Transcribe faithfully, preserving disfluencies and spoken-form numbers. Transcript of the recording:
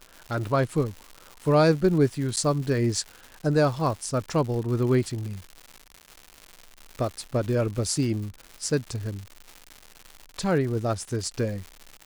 and my folk, for I have been with you some days, and their hearts are troubled with awaiting me. But Badr Basim said to him, Tarry with us this day,